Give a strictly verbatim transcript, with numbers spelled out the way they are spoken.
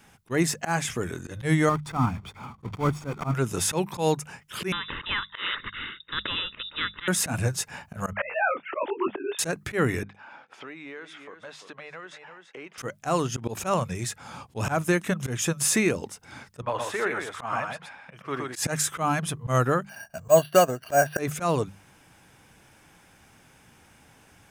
Grace Ashford of the New York Times reports that under the so-called clean sentence and remain out of trouble within a set period, three years for misdemeanors, eight for eligible felonies, will have their convictions sealed. The most serious crimes, including sex crimes, murder, and most other Class A felonies,